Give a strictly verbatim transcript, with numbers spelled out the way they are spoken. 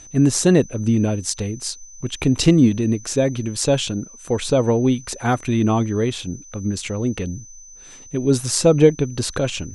In the Senate of the United States, which continued in executive session for several weeks after the inauguration of Mister Lincoln, it was the subject of discussion.